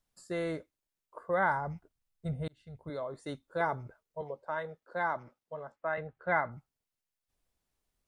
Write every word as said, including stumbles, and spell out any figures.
say crab in Haitian Creole. You say crab. One more time, crab. One last time, crab.